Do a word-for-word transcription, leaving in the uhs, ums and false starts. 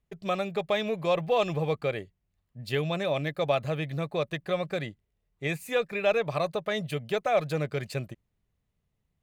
ମାନଙ୍କ ପାଇଁ ମୁଁ ଗର୍ବ ଅନୁଭବ କରେ, ଯେଉଁମାନେ ଅନେକ ବାଧାବିଘ୍ନକୁ ଅତିକ୍ରମ କରି ଏସୀୟ କ୍ରୀଡ଼ାରେ ଭାରତ ପାଇଁ ଯୋଗ୍ୟତା ଅର୍ଜନ କରିଛନ୍ତି।